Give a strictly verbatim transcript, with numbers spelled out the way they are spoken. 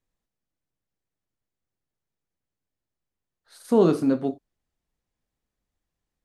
そうですね。僕